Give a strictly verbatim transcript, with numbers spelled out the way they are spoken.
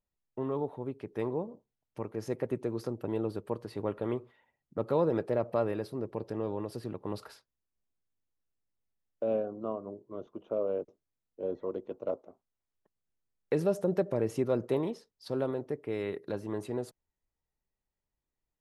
Un nuevo hobby que tengo, porque sé que a ti te gustan también los deportes igual que a mí. Lo acabo de meter a pádel, es un deporte nuevo, no sé si lo conozcas. Eh, no, no, no he escuchado de eso. Eh, ¿sobre qué trata? Es bastante parecido al tenis, solamente que las dimensiones